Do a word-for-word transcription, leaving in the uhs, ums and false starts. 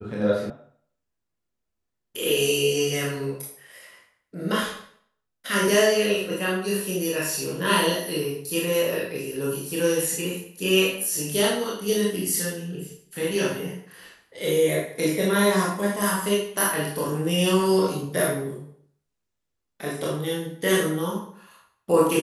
generación. Em, más allá del recambio generacional, eh, quiere, eh, lo que quiero decir es que si ya no tienes divisiones inferiores, eh, el tema de las apuestas afecta al torneo interno. Al torneo interno, porque